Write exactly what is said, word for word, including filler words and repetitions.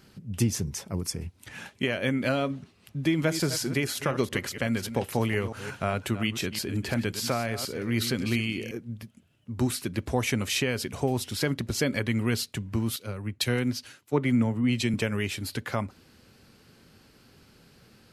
decent, I would say. Yeah, and um, the investors, they've struggled to expand its portfolio uh, to reach its intended size. Uh, recently, uh, boosted the portion of shares it holds to seventy percent, adding risk to boost uh, returns for the Norwegian generations to come.